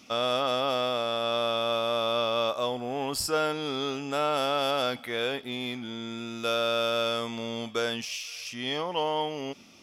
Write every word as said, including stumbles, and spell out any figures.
أرسلناك إلا مبشرا